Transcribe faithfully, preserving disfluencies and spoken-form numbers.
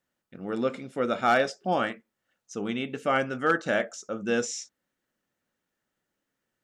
And we're looking for the highest point, so we need to find the vertex of this